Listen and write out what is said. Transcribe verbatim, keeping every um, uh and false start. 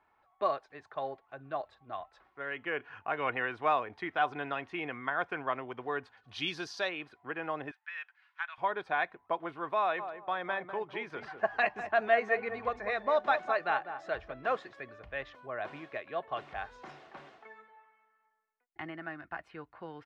but it's called a not knot. Very good. I go on here as well. In two thousand nineteen, a marathon runner with the words "Jesus saves" written on his bib had a heart attack, but was revived by, by a man, by a man called, called Jesus. Jesus. That's amazing. If you want to hear more facts like that, search for No Such Thing as a Fish wherever you get your podcasts. And in a moment, back to your calls.